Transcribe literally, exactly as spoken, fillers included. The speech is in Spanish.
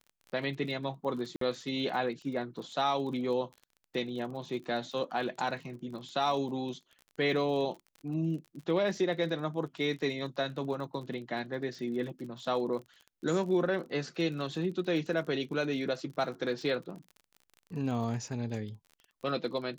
También teníamos, por decirlo así, al gigantosaurio, teníamos el caso al Argentinosaurus, pero mm, te voy a decir acá entre nos por qué he tenido tantos buenos contrincantes, decidí el Espinosauro. Lo que ocurre es que no sé si tú te viste la película de Jurassic Park tres, ¿cierto? No, esa no la vi. Bueno, te comento